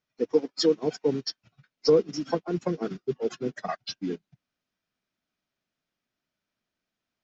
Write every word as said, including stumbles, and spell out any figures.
der Korruption aufkommt, sollten Sie von Anfang an mit offenen Karten spielen.